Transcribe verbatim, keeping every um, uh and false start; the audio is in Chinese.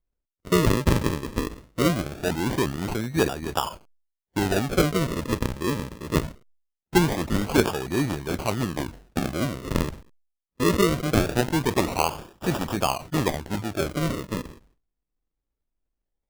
新闻控制的是所引发留社名声越来越大。有人称政府是核武不动，正史军却讨人引人看命令，比如刘备之所发出的被杀，自己去打一网之猪的东北部。